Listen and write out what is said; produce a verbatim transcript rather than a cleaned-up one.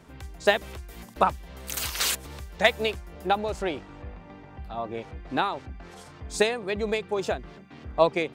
Step up. Technique number three. Okay. Now, same when you make position. Okay.